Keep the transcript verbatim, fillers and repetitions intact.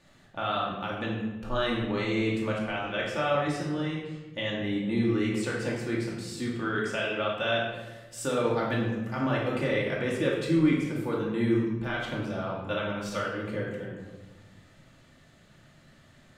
Um, I've been playing way too much Path of Exile recently, and the new league starts next week, so I'm super excited about that. So I've been, I'm like, okay, I basically have two weeks before the new patch comes out that I'm going to start a new character.